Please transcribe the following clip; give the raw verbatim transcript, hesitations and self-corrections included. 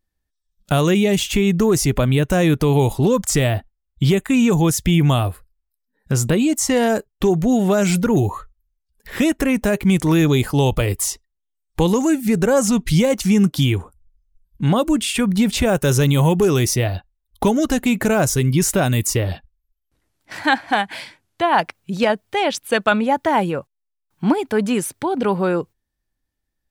Але я ще й досі пам'ятаю того хлопця, який його спіймав. Здається, то був ваш друг. Хитрий та кмітливий хлопець. Половив відразу п'ять вінків. Мабуть, щоб дівчата за нього билися. Кому такий красень дістанеться? Ха-ха, так, я теж це пам'ятаю. Ми тоді з подругою